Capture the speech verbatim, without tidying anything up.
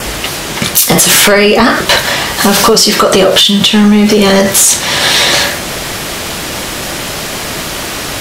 It's a free app. Of course, you've got the option to remove the ads.